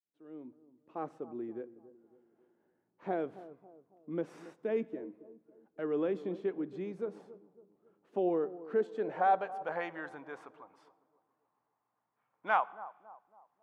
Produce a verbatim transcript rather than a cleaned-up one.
this room possibly that have mistaken a relationship with Jesus for Christian habits, behaviors, and disciplines. Now,